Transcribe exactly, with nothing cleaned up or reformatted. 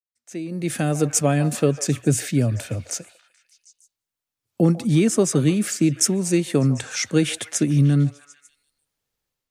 zehn, die Verse zweiundvierzig bis vierundvierzig. Und Jesus rief sie zu sich und spricht zu ihnen: